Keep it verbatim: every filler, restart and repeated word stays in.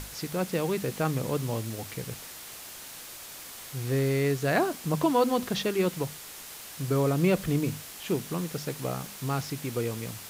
הסיטואציה ההורית הייתה מאוד מאוד מורכבת. וזה היה מקום מאוד מאוד קשה להיות בו, בעולמי הפנימי. שוב, לא מתעסק במה עשיתי ביום יום.